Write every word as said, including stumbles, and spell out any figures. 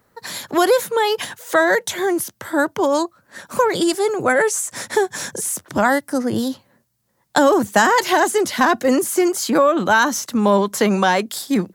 What if my fur turns purple, or even worse, sparkly? Oh, that hasn't happened since your last molting, my cute